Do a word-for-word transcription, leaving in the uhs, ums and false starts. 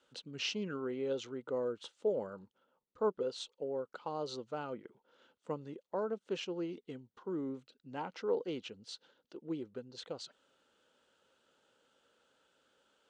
machinery as regards form, purpose, or cause of value from the artificially improved natural agents that we have been discussing.